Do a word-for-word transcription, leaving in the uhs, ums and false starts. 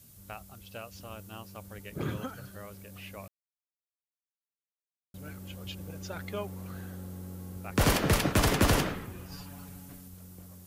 About, I'm just outside now, so I'll probably get killed. That's where I was getting shot. Right, I'm charging a bit of taco. Back.